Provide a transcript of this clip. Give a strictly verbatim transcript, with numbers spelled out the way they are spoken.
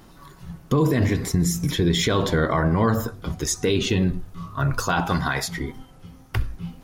Both entrances to the shelter are north of the station on Clapham High Street.